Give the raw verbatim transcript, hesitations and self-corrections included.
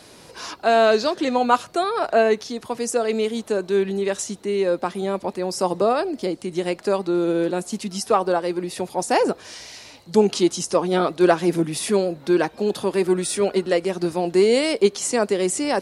Euh, Jean-Clément Martin, euh, qui est professeur émérite de l'université euh, Paris un Panthéon-Sorbonne, qui a été directeur de l'Institut d'histoire de la Révolution française, donc qui est historien de la Révolution, de la contre-révolution et de la guerre de Vendée, et qui s'est intéressé à